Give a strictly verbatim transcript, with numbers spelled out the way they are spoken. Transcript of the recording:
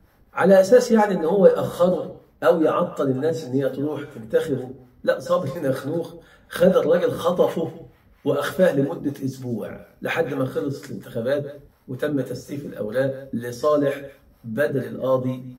على اساس يعني ان هو ياخره او يعطل الناس ان هي تروح تنتخبه. لا، صابر نخنوخ خد الراجل خطفه واخفاه لمده اسبوع لحد ما خلصت الانتخابات وتم تسليف الاوراق لصالح بدل القاضي